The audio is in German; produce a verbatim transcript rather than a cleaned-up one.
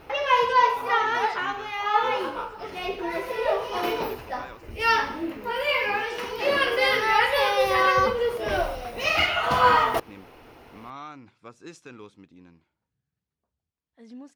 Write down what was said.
Was ist denn los mit Ihnen? Also ich muss